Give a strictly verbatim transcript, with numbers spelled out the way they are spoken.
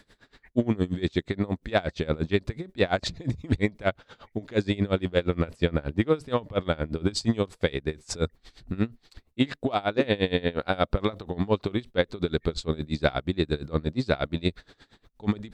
uno invece che non piace alla gente che piace, diventa un casino a livello nazionale. Di cosa stiamo parlando? Del signor Fedez, mh? il quale eh, ha parlato con molto rispetto delle persone disabili e delle donne disabili come di